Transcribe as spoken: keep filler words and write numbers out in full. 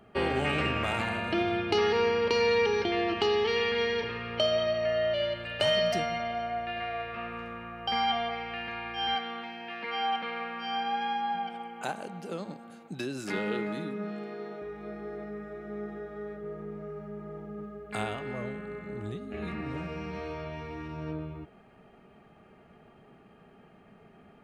I don't deserve you. I'm only human.